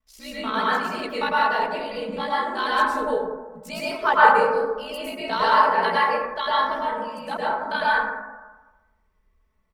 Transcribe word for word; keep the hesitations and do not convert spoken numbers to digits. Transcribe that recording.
ਸ਼੍ਰੀਮਾਨ ਜੀ ਕਿਰਪਾ ਕਰਕੇ ਮੇਰੀ ਗੱਲ ਨਾ ਛੋੜੋ। ਜੇ ਤੁਹਾਡੇ ਤੋਂ ਇਸ ਦੀ ਦਾਗ ਲੱਗਦਾ ਹੈ ਤਾਂ ਤੁਹਾਨੂੰ ਇਸ ਦਾ ਭੁਗਤਾਨ